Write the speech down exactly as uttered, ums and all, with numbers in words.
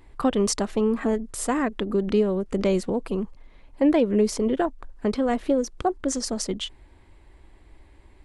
Cotton stuffing had sagged a good deal with the day's walking, and they've loosened it up until I feel as plump as a sausage.